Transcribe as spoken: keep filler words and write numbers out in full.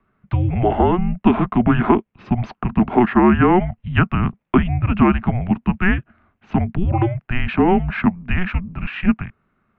तु महान्तः कवयः संस्कृतभाषायां यत् ऐन्द्रजालिकं वर्तते सम्पूर्णं तेषां शब्देषु दृश्यते।